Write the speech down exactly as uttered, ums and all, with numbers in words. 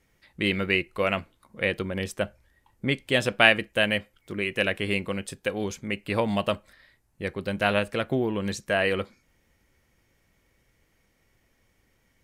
viime viikkoina. Eetu meni sitä mikkiänsä päivittäin, niin tuli itselläkin hinko nyt sitten uusi mikki hommata. Ja kuten tällä hetkellä kuuluu, niin sitä ei ole